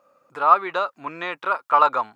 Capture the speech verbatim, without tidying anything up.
Dravida Munnetra Kazhagam.